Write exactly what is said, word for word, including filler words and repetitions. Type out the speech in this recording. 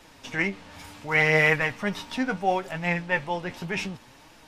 Street, where they printed to the board and then they build exhibitions.